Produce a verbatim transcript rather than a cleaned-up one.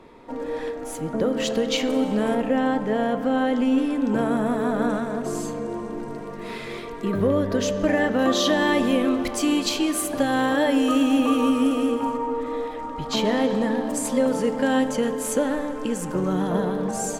Цветов, что чудно радовали нас, и вот уж провожаем птичьи стаи. Печально слезы катятся из глаз.